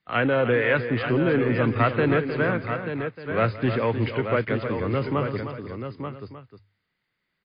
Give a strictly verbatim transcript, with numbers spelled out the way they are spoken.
Einer der ersten Stunde in unserem Partnernetzwerk, was dich auch ein Stück weit ganz besonders macht.